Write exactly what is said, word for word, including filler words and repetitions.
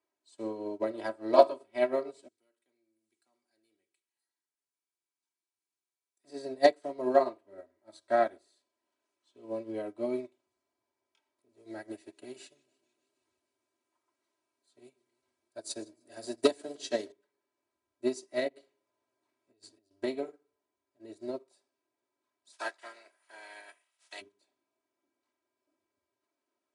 So when you have a lot of herons, a bird can become anemic. This is an egg from a roundworm, Ascaris. So when we are going to do magnification, see, that's a, it has a different shape. This egg is, is bigger and is not cyclone uh, shaped.